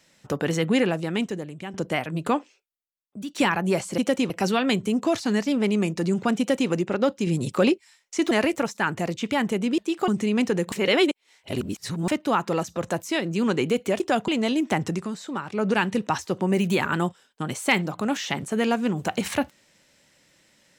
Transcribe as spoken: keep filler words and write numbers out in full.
per eseguire l'avviamento dell'impianto termico, dichiara di essere casualmente in corso nel rinvenimento di un quantitativo di prodotti vinicoli situato nel retrostante al recipiente adibito con contenimento del conferimento effettuato l'asportazione di uno dei detti articoli nell'intento di consumarlo durante il pasto pomeridiano, non essendo a conoscenza dell'avvenuta effrazione.